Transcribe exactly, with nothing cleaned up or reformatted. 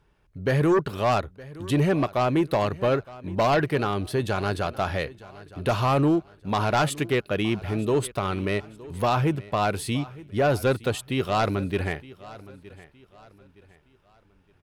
بہروٹ غار، جنہیں مقامی طور پر باڑ کے نام سے جانا جاتا ہے، ڈہانو، مہاراشٹر کے قریب ہندوستان میں واحد پارسی یا زرتشتی غار مندر ہیں۔